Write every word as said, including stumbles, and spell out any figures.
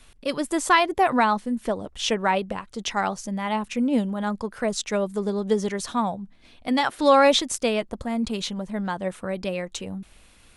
It was decided that Ralph and Philip should ride back to Charleston that afternoon when Uncle Chris drove the little visitors home, and that Flora should stay at the plantation with her mother for a day or two.